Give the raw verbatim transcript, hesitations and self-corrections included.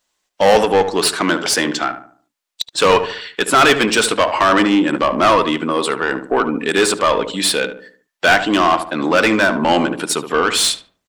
all the vocalists come in at the same time. So it's not even just about harmony and about melody, even though those are very important. It is about, like you said, backing off and letting that moment, if it's a verse,